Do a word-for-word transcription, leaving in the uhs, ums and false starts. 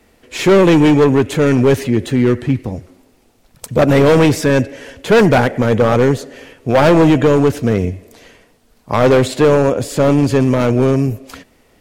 Surely we will return with you to your people. But Naomi said, turn back, my daughters. Why will you go with me? Are there still sons in my womb?